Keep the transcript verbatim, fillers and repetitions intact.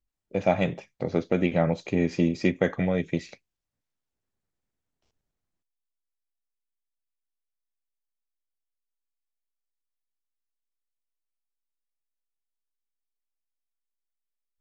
esa gente. Entonces, pues digamos que sí, sí fue como difícil.